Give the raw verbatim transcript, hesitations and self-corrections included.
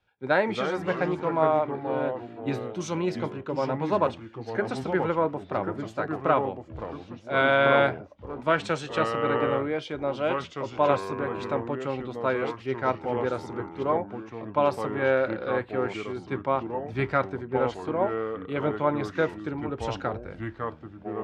Wydaje mi się, że z mechaniką ma, jest dużo mniej skomplikowana, bo zobacz, skręcasz sobie w lewo albo w prawo, więc tak, w prawo. E, dwadzieścia życia sobie regenerujesz, jedna rzecz, odpalasz sobie jakiś tam pociąg, dostajesz dwie karty, wybierasz sobie którą, odpalasz sobie jakiegoś typa, dwie karty, wybierasz którą i ewentualnie sklep, w którym ulepszasz kartę.